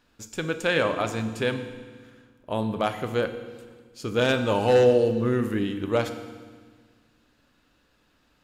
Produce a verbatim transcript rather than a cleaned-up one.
It's Timoteo, as in Tim, on the back of it. So then the whole movie, the rest